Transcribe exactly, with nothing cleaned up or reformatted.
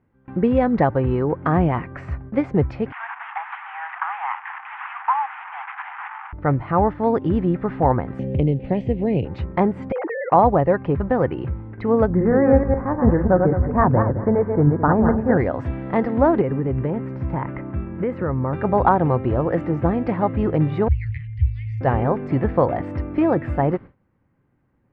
B M W iX. This meticulously engineered iX gives you all you need. From powerful E V performance, an impressive range, and standard all-weather capability, to a luxurious passenger-focused cabin finished in fine materials and loaded with advanced tech. This remarkable automobile is designed to help you enjoy your active lifestyle to the fullest. Feel excited